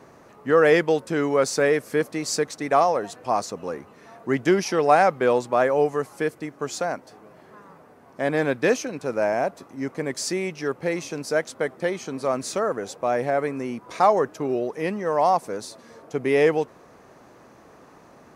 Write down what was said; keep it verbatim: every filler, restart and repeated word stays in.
You're able to uh, save fifty, sixty dollars possibly. Reduce your lab bills by over fifty percent. And in addition to that, you can exceed your patient's expectations on service by having the power tool in your office to be able